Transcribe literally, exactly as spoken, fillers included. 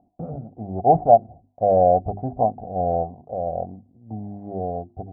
i Rusland øh, på et tidspunkt. Øh, øh, vi, øh, på det